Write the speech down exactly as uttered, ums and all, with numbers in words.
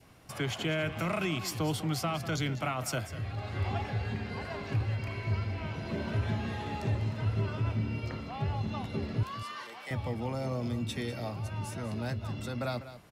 Ještě tvrdých sto osmdesát vteřin práce. Povolil Minči a zkusil hned přebrat.